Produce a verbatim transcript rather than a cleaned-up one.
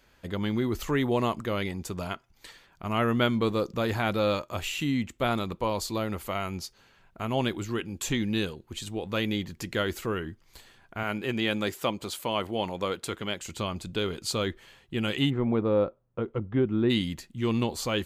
I mean, we were three one up going into that. And I remember that they had a, a huge banner, the Barcelona fans, and on it was written two nil, which is what they needed to go through. And in the end, they thumped us five one, although it took them extra time to do it. So, you know, even with a, a, a good lead, you're not safe